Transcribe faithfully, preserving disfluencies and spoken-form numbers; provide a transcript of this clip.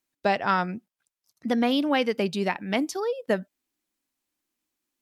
But um, the main way that they do that mentally, the